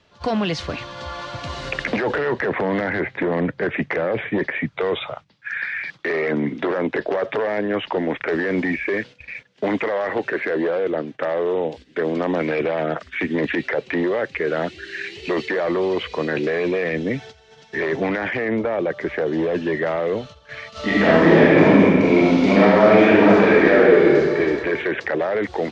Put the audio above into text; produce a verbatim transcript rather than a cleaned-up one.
¿Cómo les fue? Yo creo que fue una gestión eficaz y exitosa. Eh, durante cuatro años, como usted bien dice, un trabajo que se había adelantado de una manera significativa, que era los diálogos con el E L N, eh, una agenda a la que se había llegado y también una materia de, de desescalar el conflicto.